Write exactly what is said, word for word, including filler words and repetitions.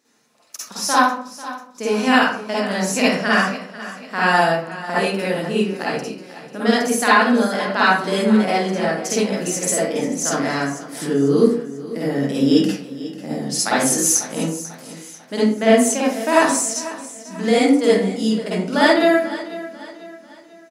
Og så det her, at man skal have, har, har ikke været helt rigtigt. Normalt det starter med at bare blende alle de der ting, vi skal sætte ind, som er fløde, øh, æg, øh, spices. Ikke? Men man skal først blende den i en blender,